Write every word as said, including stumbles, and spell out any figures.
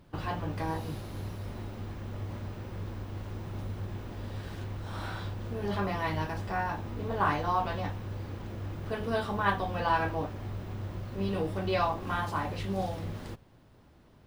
สำคัญเหมือนกันไม่รู้จะทำยังไงนะกัสก้านี่มันหลายรอบแล้วเนี่ยเพื่อนๆเขามาตรงเวลากันหมดมีหนูคนเดียวมาสายไปชั่วโมง